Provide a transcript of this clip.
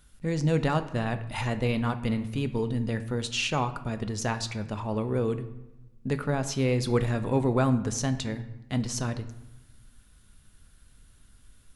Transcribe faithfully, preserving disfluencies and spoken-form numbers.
There is no doubt that, had they not been enfeebled in their first shock by the disaster of the Hollow Road, the cuirassiers would have overwhelmed the center and decided